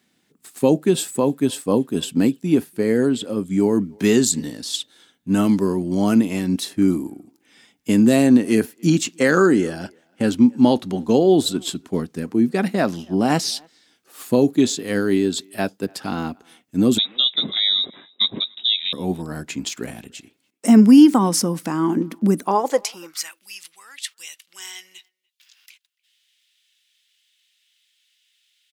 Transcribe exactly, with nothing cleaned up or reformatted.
Focus, focus, focus. Make the affairs of your business number one and two. And then if each area has m- multiple goals that support that, but we've got to have less focus areas at the top, and those are overarching strategy. And we've also found with all the teams that we've worked with, when